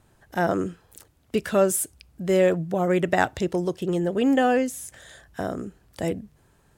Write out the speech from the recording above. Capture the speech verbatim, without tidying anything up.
um, because they're worried about people looking in the windows. Um, they